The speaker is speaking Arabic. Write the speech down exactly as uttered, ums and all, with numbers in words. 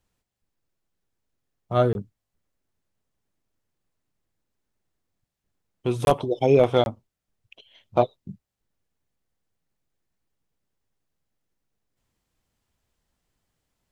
ايوه بالظبط، دي حقيقة فعلا. طب